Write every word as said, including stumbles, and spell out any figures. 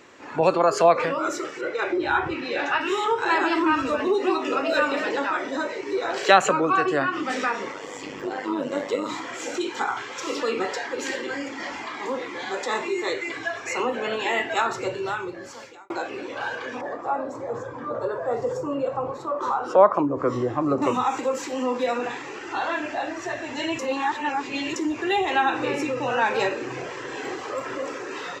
बहुत बड़ा शौक है। क्या सब बोलते थे आप? ठीक था, कोई बच्चा बच्चा समझ में नहीं आया क्या उसका दिमाग में क्या कर लिया। शौक हम लोग का भी है, हम लोग को सुन हो गया निकले हैं ना, फोन आ गया।